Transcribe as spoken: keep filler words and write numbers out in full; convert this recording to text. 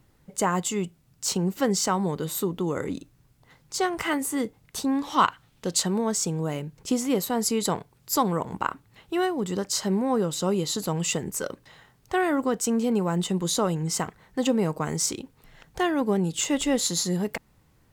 加剧勤奋消磨的速度而已。这样看似听话的沉默行为，其实也算是一种纵容吧，因为我觉得沉默有时候也是种选择。当然如果今天你完全不受影响，那就没有关系，但如果你确确实实会感